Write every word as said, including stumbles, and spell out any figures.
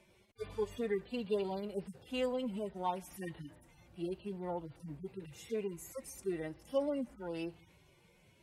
School shooter T J Lane is appealing his life sentence. The eighteen-year-old is convicted of shooting six students, killing three,